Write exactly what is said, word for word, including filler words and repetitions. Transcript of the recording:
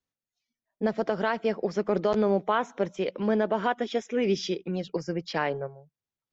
На фотографіях у закордонному паспорті ми набагато щасливіші, ніж у звичайному.